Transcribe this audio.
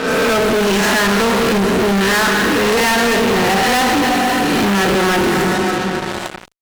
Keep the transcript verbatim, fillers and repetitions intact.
profundizando en una gran, una temática.